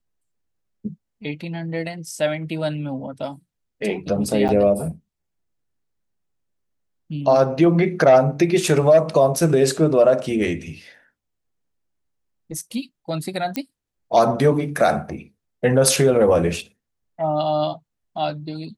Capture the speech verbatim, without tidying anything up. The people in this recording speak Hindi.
अठारह सौ इकहत्तर में हुआ था, एकदम मुझे सही याद है। जवाब है। हम्म। औद्योगिक क्रांति की शुरुआत कौन से देश के द्वारा की गई थी? इसकी कौन सी क्रांति? औद्योगिक क्रांति, इंडस्ट्रियल रेवोल्यूशन। अ, औद्योगिक